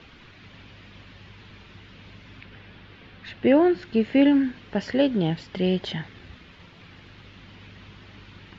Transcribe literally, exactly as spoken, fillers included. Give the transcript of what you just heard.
шпионский фильм последняя встреча